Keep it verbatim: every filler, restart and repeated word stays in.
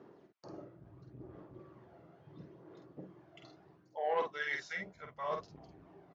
Or they think about